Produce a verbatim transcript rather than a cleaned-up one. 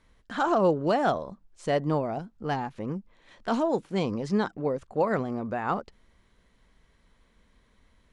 "Oh, well," said Nora, laughing, "the whole thing is not worth quarreling about."